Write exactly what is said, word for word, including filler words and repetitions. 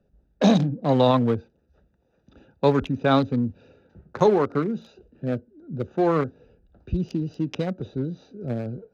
along with over two thousand coworkers at the four P C C campuses uh,